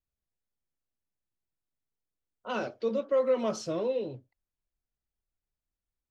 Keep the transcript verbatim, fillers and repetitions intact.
Ah, toda programação